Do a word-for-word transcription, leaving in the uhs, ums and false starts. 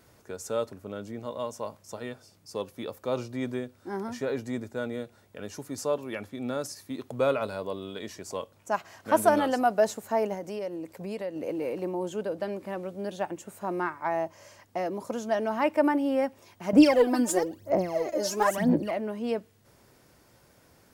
الكاسات والفناجين اه صح صحيح صار في افكار جديده أه. اشياء جديده ثانيه يعني شوفي صار يعني في الناس في اقبال على هذا الشيء صار صح خاصه انا لما بشوف هاي الهديه الكبيره اللي موجوده قدامنا كنا بدنا نرجع نشوفها مع مخرجنا انه هاي كمان هي هديه للمنزل اجمالا لانه هي